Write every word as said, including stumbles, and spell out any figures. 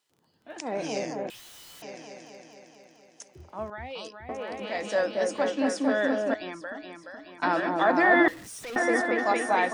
Right. Yeah. All right. All right. Okay, so this question is for, for Amber. Um, are there spaces for plus size